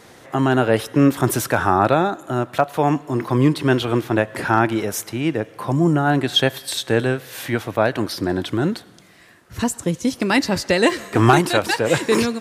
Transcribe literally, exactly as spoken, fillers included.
An meiner Rechten Franziska Harder, äh, Plattform- und Community-Managerin von der K G S T, der Kommunalen Geschäftsstelle für Verwaltungsmanagement. Fast richtig, Gemeinschaftsstelle. Gemeinschaftsstelle.